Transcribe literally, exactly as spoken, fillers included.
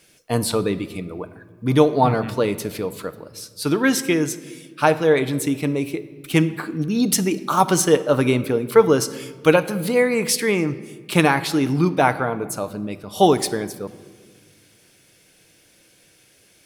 And so they became the winner. We don't want our play to feel frivolous. So the risk is high player agency can make it can lead to the opposite of a game feeling frivolous, but at the very extreme can actually loop back around itself and make the whole experience feel